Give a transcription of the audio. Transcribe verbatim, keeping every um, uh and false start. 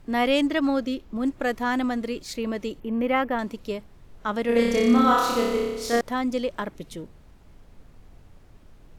നരേന്ദ്രമോദി മുൻ പ്രധാനമന്ത്രി ശ്രീമതി ഇന്ദിരാഗാന്ധിക്ക് അവരുടെ ജന്മവാർഷികത്തിൽ ശ്രദ്ധാഞ്ജലി അർപ്പിച്ചു.